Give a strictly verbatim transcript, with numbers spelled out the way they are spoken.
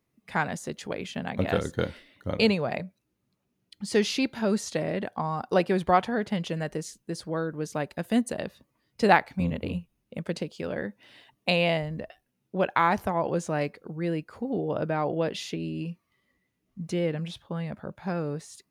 kind of situation, I guess. Okay, okay. Got it. Anyway, so she posted on, like, it was brought to her attention that this this word was like offensive to that community mm-hmm. in particular. And what I thought was like really cool about what she did, I'm just pulling up her post,